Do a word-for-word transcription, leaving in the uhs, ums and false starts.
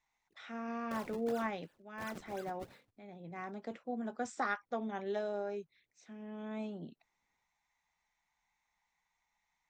ผ้าด้วย เพราะว่าใช้แล้วไหน ๆ น้ำมันก็ท่วม เราก็ซักตรงนั้นเลย ใช่